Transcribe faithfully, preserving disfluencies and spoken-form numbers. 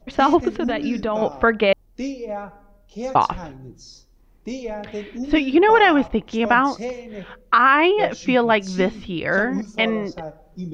yourself so that you don't forget off. So you know what I was thinking about? I feel like this year, and